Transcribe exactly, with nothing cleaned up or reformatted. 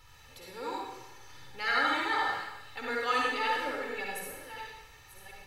Two. Now you know. And we're going together, or we're going to